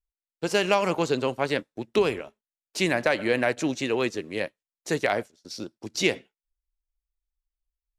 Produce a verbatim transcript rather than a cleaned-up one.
可在捞的过程中发现不对了，竟然在原来驻机的位置里面，这架 F 十四不见了。